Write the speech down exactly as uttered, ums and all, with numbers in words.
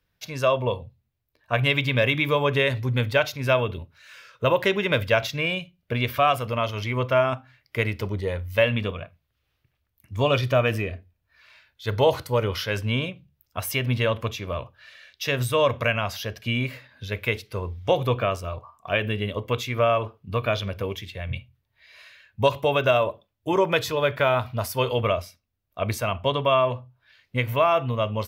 vďační za oblohu. Ak nevidíme ryby vo vode, buďme vďační za vodu. Lebo keď budeme vďační, príde fáza do nášho života, kedy to bude veľmi dobré. Dôležitá vec je, že Boh tvoril šesť dní a siedmy deň odpočíval. Čo je vzor pre nás všetkých, že keď to Boh dokázal a jeden deň odpočíval, dokážeme to určite aj my. Boh povedal, urobme človeka na svoj obraz, aby sa nám podobal, nech vládnu nad morskými